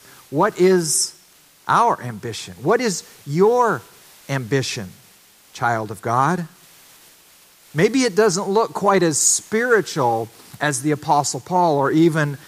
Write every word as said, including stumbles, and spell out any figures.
What is our ambition? What is your ambition, child of God? Maybe it doesn't look quite as spiritual as the Apostle Paul or even